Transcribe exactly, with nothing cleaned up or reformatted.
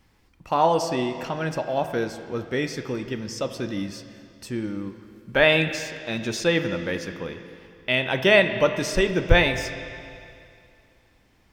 policy coming into office was basically giving subsidies to banks and just saving them basically. And again, but to save the banks,